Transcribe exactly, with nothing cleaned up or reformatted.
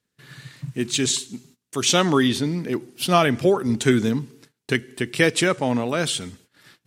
It's just, for some reason, it's not important to them to, to catch up on a lesson.